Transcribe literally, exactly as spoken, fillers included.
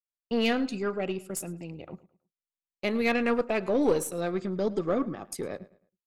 and you're ready for something new. And we got to know what that goal is so that we can build the roadmap to it.